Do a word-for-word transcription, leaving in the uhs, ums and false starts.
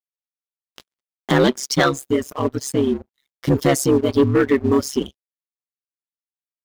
Alex tells this all the same, confessing that he murdered Mosi.